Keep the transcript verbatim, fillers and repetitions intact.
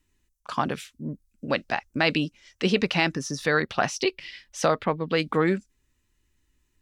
kind of went back. Maybe the hippocampus is very plastic, so it probably grew